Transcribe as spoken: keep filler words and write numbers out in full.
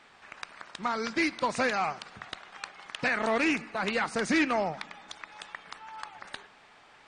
Maldito sea. Terroristas y asesinos.